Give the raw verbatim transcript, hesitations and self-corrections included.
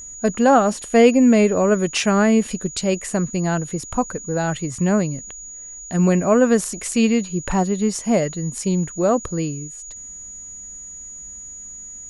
At last, Fagin made Oliver try if he could take something out of his pocket without his knowing it, and when Oliver succeeded, he patted his head and seemed well pleased.